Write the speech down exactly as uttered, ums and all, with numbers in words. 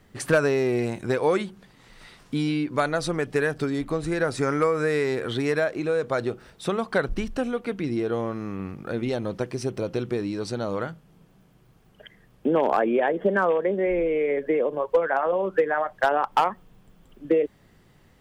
extra de, de hoy y van a someter a estudio y consideración lo de Riera y lo de Payo. ¿Son los cartistas los que pidieron vía nota que se trate el pedido, senadora? No, ahí hay senadores de, de Honor Colorado, de la bancada A, del